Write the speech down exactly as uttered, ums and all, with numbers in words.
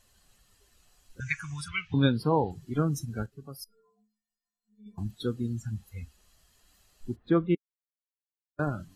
근데 그 모습을 보면서 이런 생각 해봤어요. 영적인 상태, 육적인